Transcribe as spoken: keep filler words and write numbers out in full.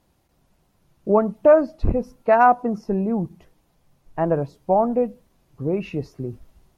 One touched his cap in salute, and I responded graciously.